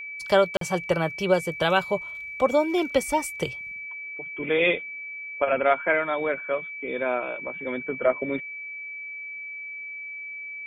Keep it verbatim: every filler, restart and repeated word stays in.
buscar otras alternativas de trabajo. ¿Por dónde empezaste? Postulé para trabajar en una warehouse, que era básicamente un trabajo muy